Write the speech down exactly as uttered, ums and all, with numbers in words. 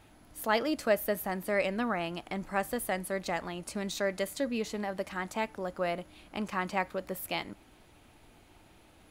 Slightly twist the sensor in the ring and press the sensor gently to ensure distribution of the contact liquid and contact with the skin.